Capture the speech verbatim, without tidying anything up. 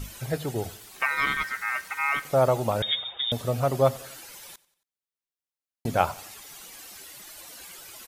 해주고 라고 말하는 그런 하루가 입니다.